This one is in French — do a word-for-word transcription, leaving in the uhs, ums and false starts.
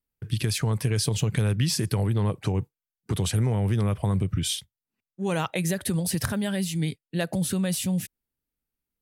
applications intéressantes sur le cannabis et tu as envie d'en, t'aurais potentiellement envie d'en apprendre un peu plus. Voilà, exactement, c'est très bien résumé. La consommation